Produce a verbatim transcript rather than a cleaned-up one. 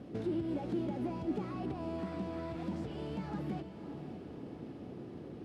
キラキラ全開で